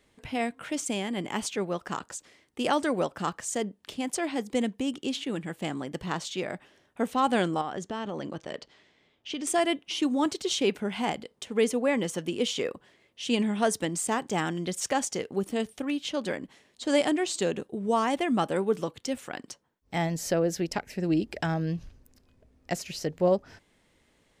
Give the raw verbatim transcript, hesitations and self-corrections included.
Pair Chris-Ann and Esther Wilcox. The elder Wilcox said cancer has been a big issue in her family the past year. Her father-in-law is battling with it. She decided she wanted to shave her head to raise awareness of the issue. She and her husband sat down and discussed it with their three children so they understood why their mother would look different. And so as we talked through the week, um, Esther said, well,